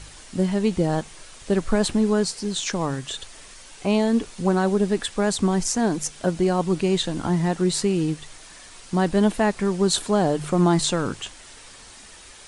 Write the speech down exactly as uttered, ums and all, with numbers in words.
The heavy debt that oppressed me was discharged, and when I would have expressed my sense of the obligation I had received, my benefactor was fled from my search.